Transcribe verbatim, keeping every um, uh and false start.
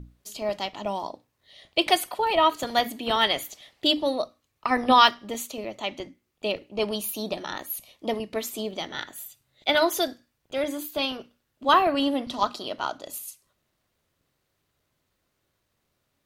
stereotype at all. Because quite often, let's be honest, people are not the stereotype that they that we see them as, that we perceive them as. And also, there's this thing, why are we even talking about this?